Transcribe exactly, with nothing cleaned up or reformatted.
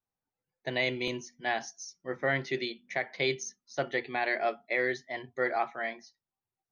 The name means "nests", referring to the tractate's subject matter of heirs and bird offerings.